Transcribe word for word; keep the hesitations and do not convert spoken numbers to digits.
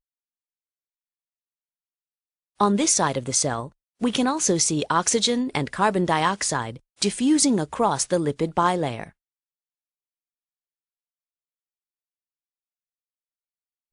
On this side of the cell, we can also see oxygen and carbon dioxide diffusing across the lipid bilayer.